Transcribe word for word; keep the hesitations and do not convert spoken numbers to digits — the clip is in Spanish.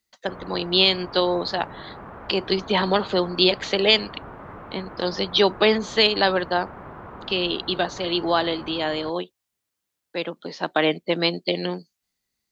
bastante movimiento, o sea, que tú dices, amor, fue un día excelente. Entonces yo pensé, la verdad, que iba a ser igual el día de hoy, pero pues aparentemente no.